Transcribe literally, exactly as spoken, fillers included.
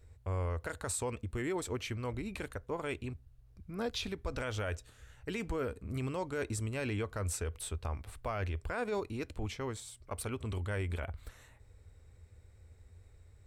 Каркасон, и появилось очень много игр, которые им начали подражать, либо немного изменяли ее концепцию, там, в паре правил, и это получилась абсолютно другая игра.